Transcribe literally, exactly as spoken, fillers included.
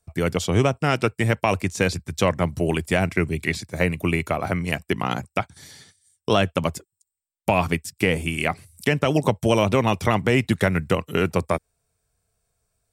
Jos on hyvät näytöt, niin he palkitsee sitten Jordan Poolit ja Andrew Wigginsit ja he ei niin kuin liikaa lähde miettimään, että laittavat pahvit kehiin. Ja kentän ulkopuolella Donald Trump ei tykännyt do, ö, tota,